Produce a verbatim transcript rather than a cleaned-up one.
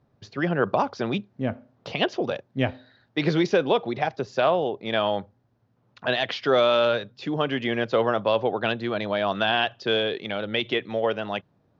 was three hundred bucks, and we yeah. canceled it. Yeah. Because we said, look, we'd have to sell, you know, an extra two hundred units over and above what we're going to do anyway on that to, you know, to make it more than like